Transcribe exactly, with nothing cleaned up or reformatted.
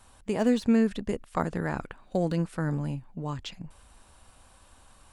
The others moved a bit farther out, holding firmly, watching.